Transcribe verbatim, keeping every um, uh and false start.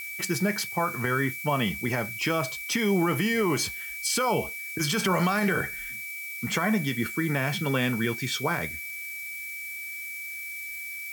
makes this next part very funny. We have just two reviews. So, this is just a reminder. I'm trying to give you free National Land Realty swag.